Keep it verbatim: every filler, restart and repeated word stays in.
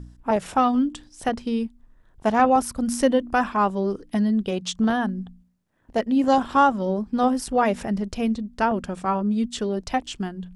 "I found," said he, "that I was considered by Harville an engaged man, that neither Harville nor his wife entertained a doubt of our mutual attachment,